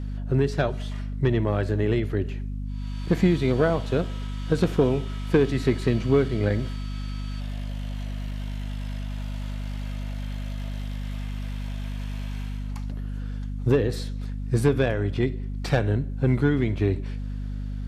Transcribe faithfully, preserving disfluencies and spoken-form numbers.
and this helps minimise any leverage. If using a router, has a full thirty-six inch working length, this is the Vari jig, tenon and grooving jig.